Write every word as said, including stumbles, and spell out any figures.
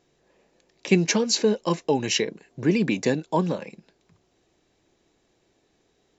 can transfer of ownership really be done online